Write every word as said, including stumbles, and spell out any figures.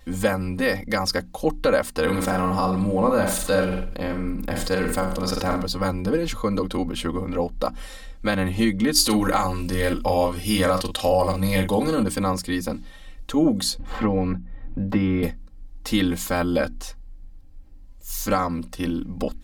vände ganska kort därefter, ungefär en och en halv månad efter, eh, efter femtonde september så vände vi den tjugosjunde oktober tjugohundraåtta. Men en hyggligt stor andel av hela totala nedgången under finanskrisen togs från det tillfället fram till botten.